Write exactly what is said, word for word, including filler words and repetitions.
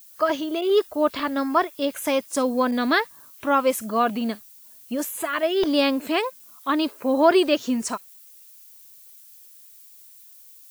कहिल्यै कोठा नम्बर एक सय चौवन्नमा प्रवेश गर्दिनँ। यो साह्रै ल्याङफ्याङ अनि फोहोरी देखिन्छ।